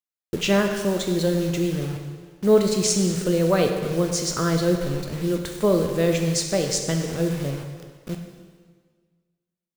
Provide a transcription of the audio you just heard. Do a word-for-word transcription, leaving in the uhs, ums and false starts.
But Jack thought he was only dreaming, nor did he seem fully awake when once his eyes opened and he looked full at Virginie's face bending over him.